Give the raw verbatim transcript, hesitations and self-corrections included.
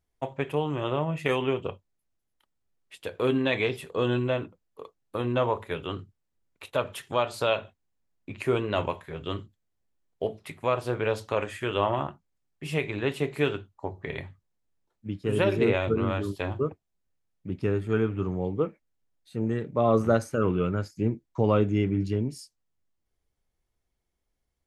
muhabbet olmuyordu ama şey oluyordu. İşte önüne geç, önünden önüne bakıyordun. Kitapçık varsa iki önüne bakıyordun. Optik varsa biraz karışıyordu ama bir şekilde çekiyorduk kopyayı. Bir kere Güzeldi bize ya şöyle bir durum üniversite. oldu. Bir kere şöyle bir durum oldu. Şimdi bazı dersler oluyor. Nasıl diyeyim? Kolay diyebileceğimiz.